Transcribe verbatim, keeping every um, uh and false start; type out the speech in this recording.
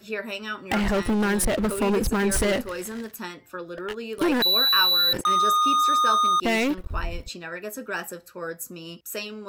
here, hang out in your a healthy mindset, a performance mindset. Toys in the tent for literally like yeah. four hours and just keeps herself engaged okay. and quiet. She never gets aggressive towards me. Same